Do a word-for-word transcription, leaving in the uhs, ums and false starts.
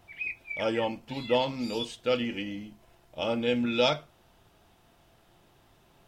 ayant tout dans nostalgie, anem lac